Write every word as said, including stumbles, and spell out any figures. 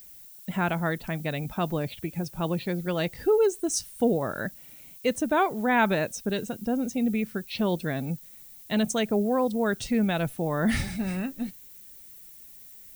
had a hard time getting published because publishers were like, who is this for? It's about rabbits, but it doesn't seem to be for children. And it's like a World War Two metaphor. Mm-hmm.